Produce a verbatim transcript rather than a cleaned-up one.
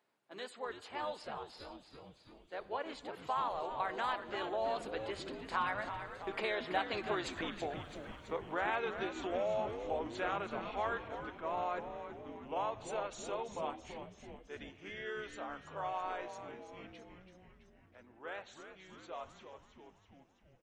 And this word tells us that what is to follow are not the laws of a distant tyrant who cares nothing for his people, but rather this law flows out of the heart of the God who loves us so much that he hears our cries in Egypt and rescues us